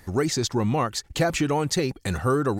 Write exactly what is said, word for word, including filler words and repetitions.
Racist remarks captured on tape and heard around